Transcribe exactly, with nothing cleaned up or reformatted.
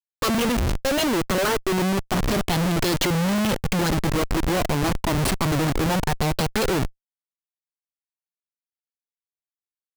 Pemilih pemilu telah dimutakhirkan hingga Juni dua ribu dua puluh dua oleh Komisi Pemilihan Umum atau K P U.